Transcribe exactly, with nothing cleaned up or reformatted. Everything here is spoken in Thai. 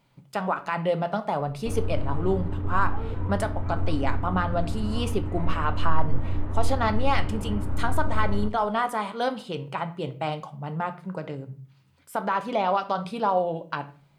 จังหวะการเดินมาตั้งแต่วันที่สิบเอ็ดแล้วลุงแต่ว่ามันจะปกติอะประมาณวันที่ยี่สิบกุมภาพันธ์เพราะฉะนั้นเนี่ยจริงๆทั้งสัปดาห์นี้เราน่าจะเริ่มเห็นการเปลี่ยนแปลงของมันมากขึ้นกว่าเดิมสัปดาห์ที่แล้วอะตอนที่เราอัด